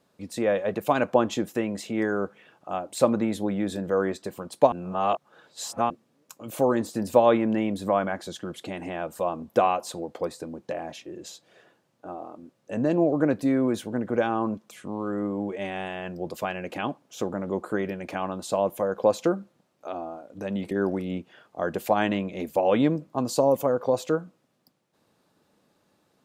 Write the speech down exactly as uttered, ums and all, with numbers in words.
You can see I, I define a bunch of things here. Uh, some of these we'll use in various different spots. Uh, for instance, volume names and volume access groups can't have um, dots, so we'll replace them with dashes. Um, and then what we're going to do is we're going to go down through and we'll define an account. So we're going to go create an account on the SolidFire cluster. Uh, then you here we are defining a volume on the SolidFire cluster.